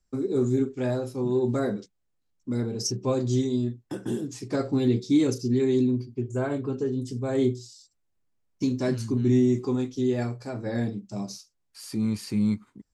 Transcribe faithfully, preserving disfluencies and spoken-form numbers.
eu viro pra ela e falo, ô, Bárbara, Bárbara, você pode ficar com ele aqui, auxilia ele no que precisar, enquanto a gente vai tentar Uhum. descobrir como é que é a caverna e tal. Sim, sim.